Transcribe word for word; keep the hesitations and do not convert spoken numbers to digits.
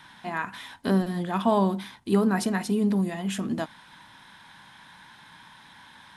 呀，嗯，然后有哪些哪些运动员什么的。